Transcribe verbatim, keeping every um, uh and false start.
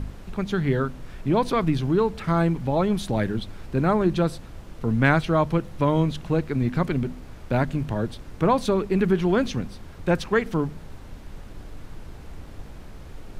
sequencer here. You also have these real-time volume sliders that not only adjust for master output, phones, click, and the accompaniment backing parts, but also individual instruments. That's great for